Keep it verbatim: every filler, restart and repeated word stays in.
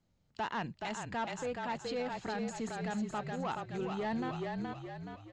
S K P K C Fransiskan Papua Yuliana